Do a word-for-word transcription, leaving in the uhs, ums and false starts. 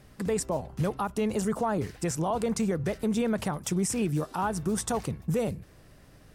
Baseball. No opt-in is required. Just log into your BetMGM account to receive your odds boost token. Then